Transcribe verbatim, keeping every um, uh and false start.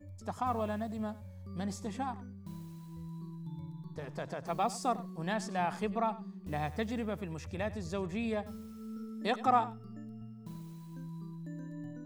استخار ولا ندم من استشار. تبصر أناس لها خبرة، لها تجربة في المشكلات الزوجية، اقرأ